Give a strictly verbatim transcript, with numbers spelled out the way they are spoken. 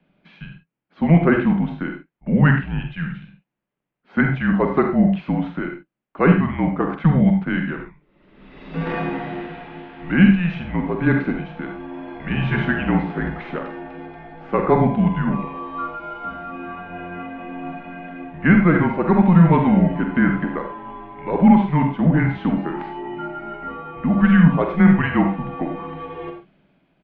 その隊長として貿易に従事、戦中八策を起草して海軍の拡張を提言。明治維新の立役者にして民主主義の先駆者、坂本龍馬。現在の坂本龍馬像を決定づけた幻の長編小説、ろくじゅうはちねんぶりの復刻。